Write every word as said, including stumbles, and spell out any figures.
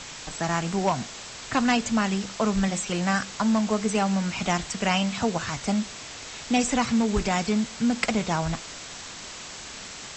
أصدراريبوهم كم نايت مالي أروب ملسيلنا أمن جوجزياو من محدار تجراين حوحاتن نايس راح مودادن مكدداونا